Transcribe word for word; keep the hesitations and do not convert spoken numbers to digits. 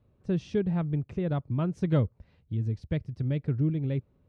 should have been cleared up months ago. He is expected to make a ruling late